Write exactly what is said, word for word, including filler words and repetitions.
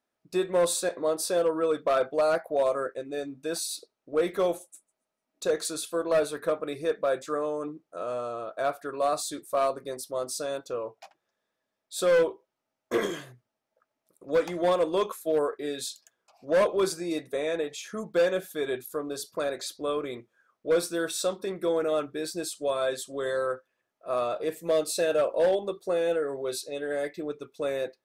did Monsanto really buy Blackwater? And then this Waco, Texas fertilizer company hit by drone uh, after lawsuit filed against Monsanto. So what you want to look for is, what was the advantage? Who benefited from this plant exploding? Was there something going on business-wise where uh, if Monsanto owned the plant or was interacting with the plant,